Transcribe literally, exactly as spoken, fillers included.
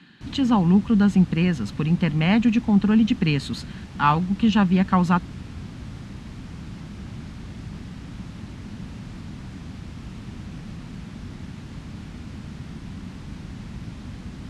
ao lucro das empresas por intermédio de controle de preços, algo que já havia causado